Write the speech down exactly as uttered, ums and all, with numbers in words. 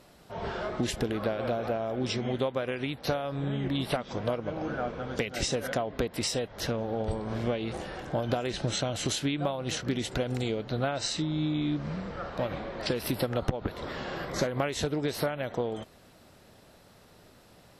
uspeli da, da, da uđemo u dobar ritam i tako, normalno. Peti set kao peti set, ovaj, on, dali smo šansu svima, oni su bili spremniji od nas i ono, čestitam na pobedi. Kažem, ali sa druge strane, ako